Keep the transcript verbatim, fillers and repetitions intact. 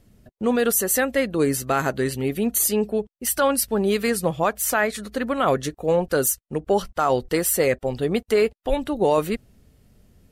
número sessenta e dois barra dois mil e vinte e cinco, estão disponíveis no hot site do Tribunal de Contas, no portal t c e ponto m t ponto gov.